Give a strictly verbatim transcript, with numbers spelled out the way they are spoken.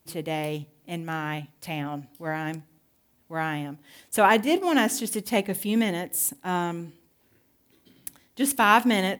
today in my town where I'm, where I am. So I did want us just to take a few minutes, um, just five minutes,